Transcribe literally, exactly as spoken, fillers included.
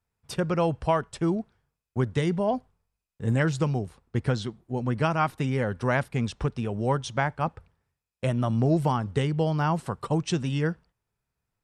Thibodeau Part two with Daboll, and there's the move. Because when we got off the air, DraftKings put the awards back up, and the move on Daboll now for Coach of the Year,